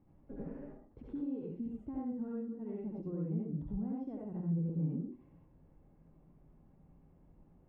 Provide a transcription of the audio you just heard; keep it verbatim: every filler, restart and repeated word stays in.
특히 비슷한 설 문화를 가지고 있는 동아시아 사람들에게는